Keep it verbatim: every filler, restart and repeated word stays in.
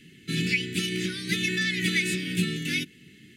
Great big hole in the bottom of my shoe.